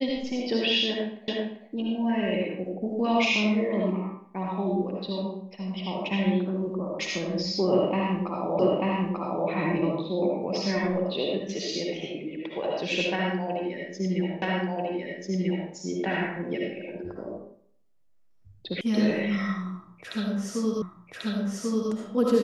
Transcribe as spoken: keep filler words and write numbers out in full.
最近就是因为我姑姑要生日了嘛，然后我就想挑战一个那个纯素的蛋糕。我的蛋糕我还没有做过，虽然我觉得其实也挺离谱的，就是蛋糕里面既没有蛋糕里面既没有鸡蛋，也没有那个，就是对。天呐，纯素的，纯素的，我觉